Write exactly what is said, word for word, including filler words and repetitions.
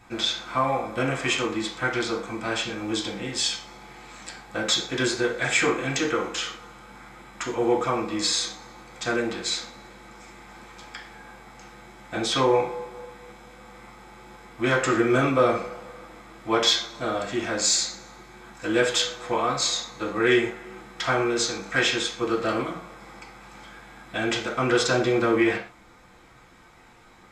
and how beneficial this practice of compassion and wisdom is, that it is the actual antidote to overcome these challenges. And so we have to remember what uh, he has left for us, the very timeless and precious Buddha Dharma, and the understanding that we have